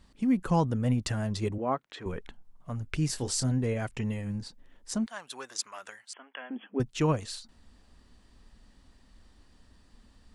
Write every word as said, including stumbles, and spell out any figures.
He recalled the many times he had walked to it on the peaceful Sunday afternoons, sometimes with his mother, sometimes with Joyce.